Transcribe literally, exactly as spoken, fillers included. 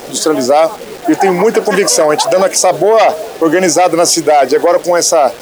industrializar. Eu tenho muita convicção, a gente dando essa boa organizada na cidade, agora com essa